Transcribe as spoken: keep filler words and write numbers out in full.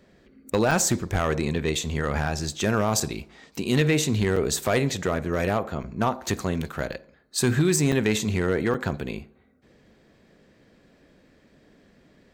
The last superpower the innovation hero has is generosity. The innovation hero is fighting to drive the right outcome, not to claim the credit. So who is the innovation hero at your company?